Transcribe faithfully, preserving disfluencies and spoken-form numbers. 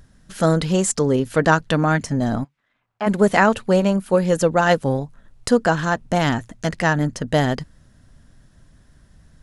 phoned hastily for Doctor Martineau, and without waiting for his arrival, took a hot bath and got into bed.